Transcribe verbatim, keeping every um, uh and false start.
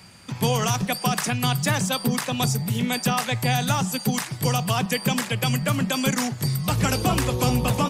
घोड़ा के पाछे नाचे सबूत मस्ती में जावे कैलाश कूट घोड़ा बाजे डम डम डम डम रू पकड़ बम बम बम